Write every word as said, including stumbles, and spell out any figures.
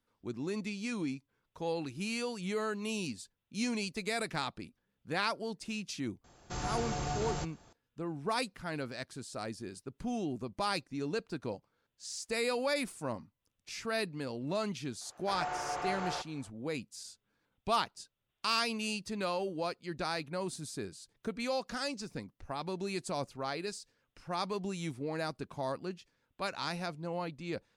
with Linda Huey called Heal Your Knees. You need to get a copy. That will teach you how important the right kind of exercise is. The pool, the bike, the elliptical. Stay away from treadmill, lunges, squats, stair machines, weights. But I need to know what your diagnosis is. Could be all kinds of things. Probably it's arthritis. Probably you've worn out the cartilage. But I have no idea.